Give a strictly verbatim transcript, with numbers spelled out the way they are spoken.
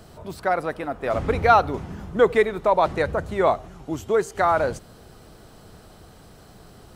dos caras aqui na tela. Obrigado, meu querido Taubaté. Tá aqui, ó, os dois caras